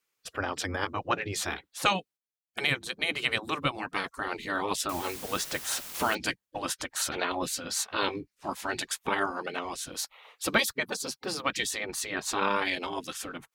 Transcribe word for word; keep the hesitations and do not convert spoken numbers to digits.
pronouncing that, but what did he say? So I need to, need to give you a little bit more background here also on ballistics, forensic ballistics analysis, um, or forensics firearm analysis. So basically, this is this is what you see in C S I and all the sort of